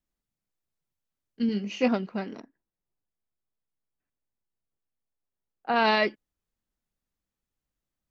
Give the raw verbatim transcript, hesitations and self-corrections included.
嗯，是很困难。呃，